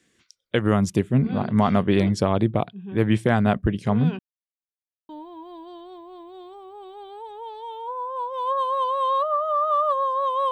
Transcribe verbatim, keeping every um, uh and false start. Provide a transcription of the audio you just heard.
everyone's different. Mm. Like it might not be anxiety, but mm-hmm. have you found that pretty common? Mm.